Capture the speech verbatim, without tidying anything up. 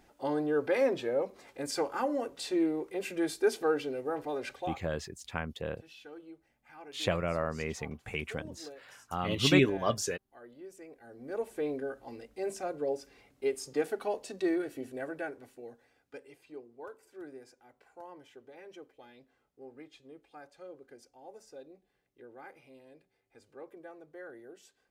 on your banjo. And so I want to introduce this version of Grandfather's Clock because it's time to, to show you how to shout out our amazing patrons. Um, and she make, loves it. Are using our middle finger on the inside rolls. It's difficult to do if you've never done it before, but if you'll work through this, I promise your banjo playing will reach a new plateau because all of a sudden your right hand has broken down the barriers